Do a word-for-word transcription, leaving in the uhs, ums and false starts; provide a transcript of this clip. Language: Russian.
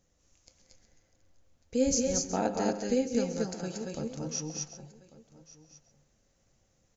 песня падает пепел на твою подушку.